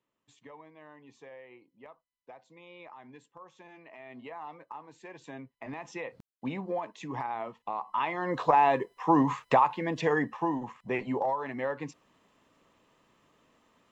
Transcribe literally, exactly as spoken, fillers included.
just go in there and you say, yep, that's me. I'm this person. And yeah, I'm, I'm a citizen. And that's it. We want to have uh, ironclad proof, documentary proof that you are an American citizen.